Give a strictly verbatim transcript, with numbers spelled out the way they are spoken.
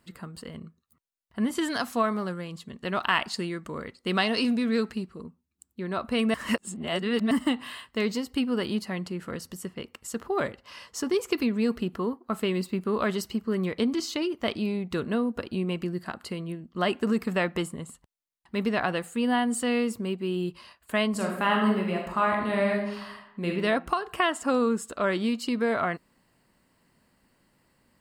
comes in. And this isn't a formal arrangement. They're not actually your board. They might not even be real people. You're not paying them. They're just people that you turn to for a specific support. So these could be real people or famous people or just people in your industry that you don't know, but you maybe look up to and you like the look of their business. Maybe they're other freelancers, maybe friends or family, maybe a partner, maybe they're a podcast host or a YouTuber or